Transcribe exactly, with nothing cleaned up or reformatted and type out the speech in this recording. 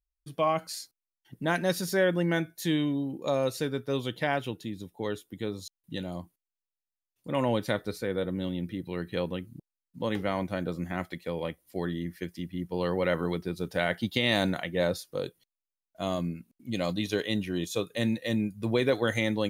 box. Not necessarily meant to uh, say that those are casualties, of course, because, you know, we don't always have to say that a million people are killed. Like, Bloody Valentine doesn't have to kill like forty, fifty people or whatever with his attack. He can, I guess, but, um, you know, these are injuries. So, and, and the way that we're handling